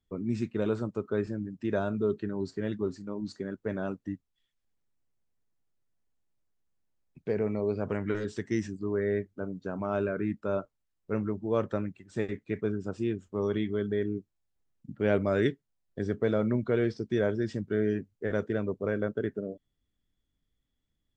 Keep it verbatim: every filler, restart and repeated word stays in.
Ni siquiera los han tocado diciendo tirando, que no busquen el gol, sino busquen el penalti. Pero no, o sea, por ejemplo, este que dices, Dubé, la Yamal ahorita, por ejemplo, un jugador también que sé que pues es así, es Rodrigo, el del Real Madrid. Ese pelado nunca lo he visto tirarse y siempre era tirando para adelante, ahorita no.